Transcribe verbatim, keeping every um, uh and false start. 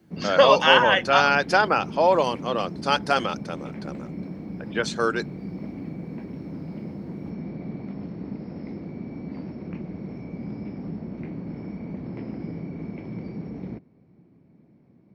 All right, hold, hold I, on. Time, time out. Hold on. Hold on. Time, time out. Time out. Time out. I just heard it.